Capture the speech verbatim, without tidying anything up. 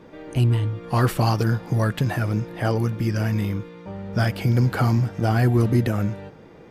Amen. Our Father, who art in heaven, hallowed be thy name. Thy kingdom come, thy will be done,